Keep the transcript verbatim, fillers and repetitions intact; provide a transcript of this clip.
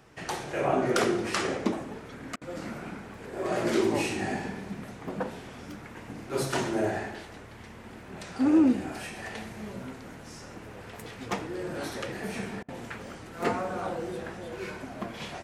Ewangelium się, Ewangelium się, dostupné, ale nie naše. Dostupné všem.